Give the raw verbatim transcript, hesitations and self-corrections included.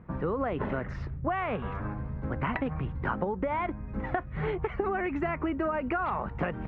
Too late, Toots. Wait! Would that make me double dead? Where exactly do I go? To